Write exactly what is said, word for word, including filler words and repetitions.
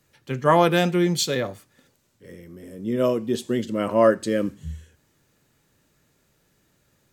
to draw it unto himself. Amen. You know, it just brings to my heart, Tim,